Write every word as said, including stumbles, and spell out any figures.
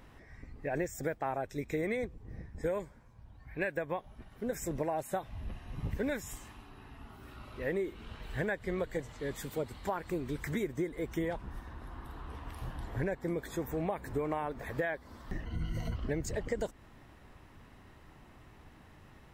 يعني السبيطارات اللي كاينين. شوف حنا دابا في نفس البلاصه، في نفس يعني هنا كما كتشوفوا هذا الباركينغ الكبير ديال ايكيا، هنا كما كتشوفوا ماكدونالد حداك. انا متاكد